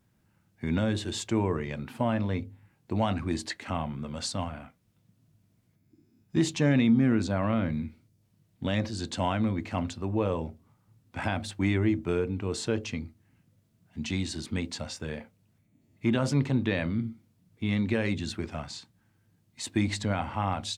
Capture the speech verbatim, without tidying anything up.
who knows her story, and finally, the one who is to come, the Messiah. This journey mirrors our own. Lent is a time when we come to the well, perhaps weary, burdened, or searching, and Jesus meets us there. He doesn't condemn, he engages with us. He speaks to our hearts,